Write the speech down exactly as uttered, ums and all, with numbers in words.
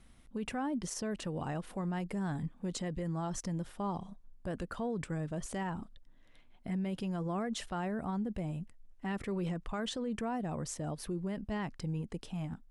We tried to search a while for my gun, which had been lost in the fall, but the cold drove us out. And making a large fire on the bank, after we had partially dried ourselves, we went back to meet the camp.